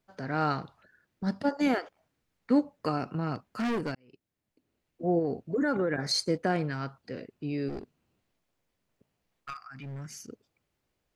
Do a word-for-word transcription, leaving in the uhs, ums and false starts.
たら、またね、どっか、まあ、海外をブラブラしてたいなっていうあります。